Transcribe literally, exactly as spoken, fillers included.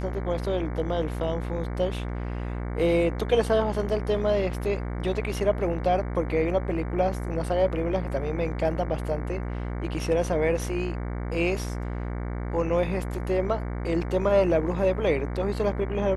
bastante con esto del tema del fan Mustache. Eh, tú que le sabes bastante al tema de este, yo te quisiera preguntar, porque hay una película, una saga de películas que también me encantan bastante, y quisiera saber si es o no es este tema, el tema de la bruja de Blair. ¿Tú has visto las películas de